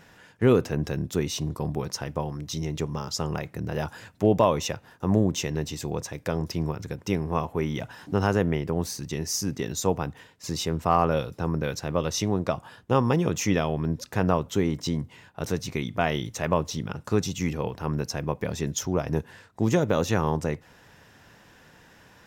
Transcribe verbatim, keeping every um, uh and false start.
热腾腾最新公布的财报，我们今天就马上来跟大家播报一下。那目前呢，其实我才刚听完这个电话会议啊，那他在美东时间四点收盘是先发了他们的财报的新闻稿，那蛮有趣的、啊。我们看到最近啊这几个礼拜财报季嘛，科技巨头他们的财报表现出来呢，股价表现好像在